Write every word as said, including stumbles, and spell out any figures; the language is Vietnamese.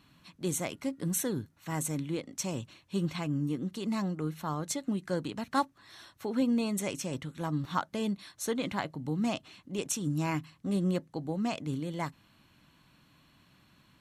để dạy cách ứng xử và rèn luyện trẻ hình thành những kỹ năng đối phó trước nguy cơ bị bắt cóc. Phụ huynh nên dạy trẻ thuộc lòng họ tên, số điện thoại của bố mẹ, địa chỉ nhà, nghề nghiệp của bố mẹ để liên lạc.